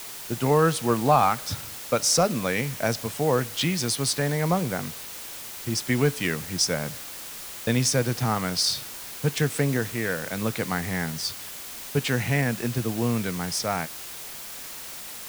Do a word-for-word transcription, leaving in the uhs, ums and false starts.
The doors were locked, but suddenly, as before, Jesus was standing among them. "Peace be with you," he said. Then he said to Thomas, "Put your finger here and look at my hands. Put your hand into the wound in my side.